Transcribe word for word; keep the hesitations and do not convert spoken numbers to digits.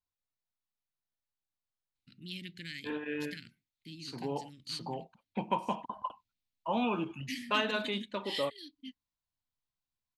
見えるくらい来たっていう感じの、えー、すごすご青森っていっかいだけ行ったことある